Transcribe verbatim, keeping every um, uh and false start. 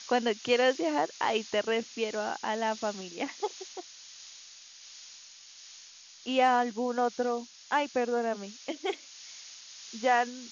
Cuando quieras viajar, ahí te refiero a, a la familia. Y a algún otro. Ay, perdóname. Ya